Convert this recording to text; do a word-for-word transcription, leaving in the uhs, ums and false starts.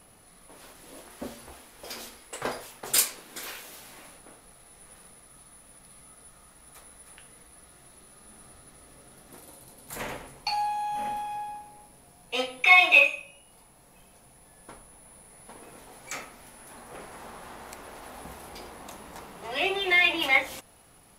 上に参ります。